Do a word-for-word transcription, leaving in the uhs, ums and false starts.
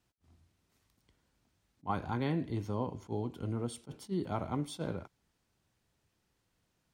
Mae angen iddo fod yn yr ysbyty ar amser.